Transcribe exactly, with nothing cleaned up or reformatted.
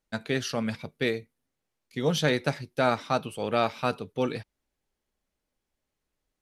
הקשר מחפה, כגון שהייתה חיטה אחת ושעורה אחת או פול אחד.